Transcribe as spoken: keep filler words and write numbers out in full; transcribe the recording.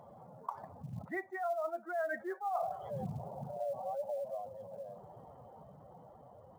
Get down on the ground and give up!